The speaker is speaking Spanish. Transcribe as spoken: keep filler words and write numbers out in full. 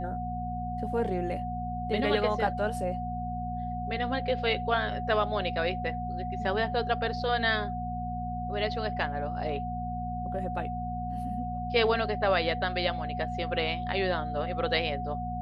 No. Eso fue horrible. Tenía yo como catorce. Menos mal que fue cuando estaba Mónica, ¿viste? Porque quizás hubiera estado otra persona, hubiera hecho un escándalo ahí. Porque sepáis. Qué bueno que estaba ella, tan bella Mónica, siempre ayudando y protegiendo.